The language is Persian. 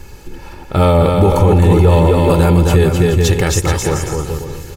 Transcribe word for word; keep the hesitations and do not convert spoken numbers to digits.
بکنه یا آدمی که شکست نخوره.